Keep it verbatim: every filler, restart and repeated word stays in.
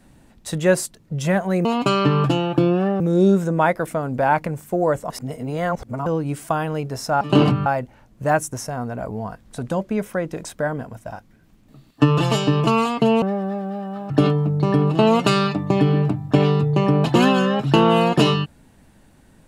to just gently move the microphone back and forth until you finally decide that's the sound that I want. So don't be afraid to experiment with that.